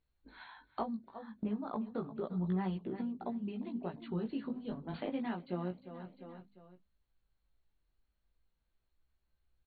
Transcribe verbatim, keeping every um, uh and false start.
Ông, nếu mà ông tưởng tượng một ngày tự dưng ông biến thành quả chuối thì không hiểu nó sẽ thế nào trời.